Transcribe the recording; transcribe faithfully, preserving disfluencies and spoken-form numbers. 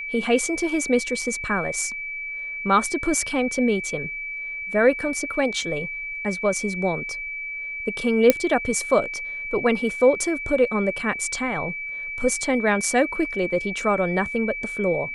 He hastened to his mistress's palace. Master Puss came to meet him, very consequentially, as was his wont. The king lifted up his foot, but when he thought to have put it on the cat's tail, Puss turned round so quickly that he trod on nothing but the floor.